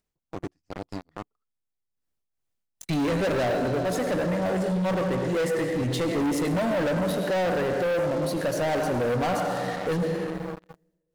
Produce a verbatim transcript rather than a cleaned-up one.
Sí, es verdad. Lo que pasa es que también a veces uno repetía este cliché que dice, no, la música reggaetón, la música salsa, lo demás es